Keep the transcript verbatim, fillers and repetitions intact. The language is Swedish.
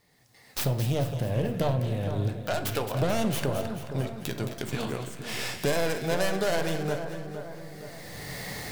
Som heter Daniel Bernståhl. Bernståhl. Mycket duktig fotograf. När vi ändå är inne